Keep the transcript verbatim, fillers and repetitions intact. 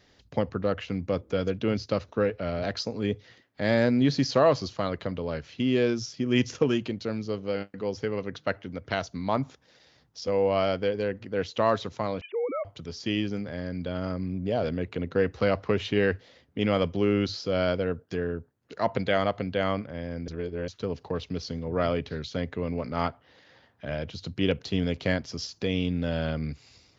point production, but uh, they're doing stuff great, uh, excellently. And Juuse Saros has finally come to life. He is he leads the league in terms of uh, goals saved above expected in the past month. So uh, their their their stars are finally up to the season, and um, yeah, they're making a great playoff push here. Meanwhile, the Blues uh, they're they're up and down, up and down, and they're, they're still, of course, missing O'Reilly, Tarasenko, and whatnot. Uh, just a beat up team. They can't sustain um,